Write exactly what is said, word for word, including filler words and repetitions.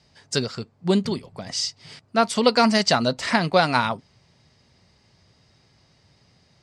这个和温度有关系。那除了刚才讲的碳罐啊